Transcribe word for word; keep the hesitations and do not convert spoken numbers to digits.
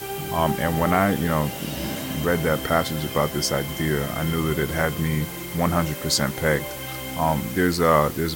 Um, and when I, you know, read that passage about this idea, I knew that it had me one hundred percent pegged. Um, there's a there's